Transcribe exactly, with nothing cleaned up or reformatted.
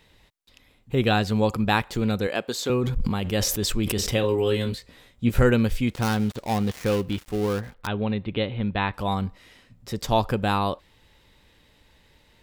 Hey guys, and welcome back to another episode. My guest this week is Taylor Williams. You've heard him a few times on the show before. I wanted to get him back on to talk about